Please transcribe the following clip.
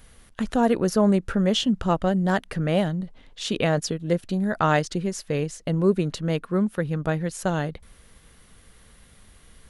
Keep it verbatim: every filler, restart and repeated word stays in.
"I thought it was only permission, Papa, not command," she answered, lifting her eyes to his face and moving to make room for him by her side.